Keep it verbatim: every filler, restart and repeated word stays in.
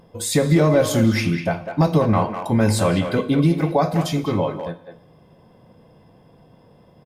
Si avviò verso l'uscita, ma tornò, come al solito, indietro quattro o cinque volte.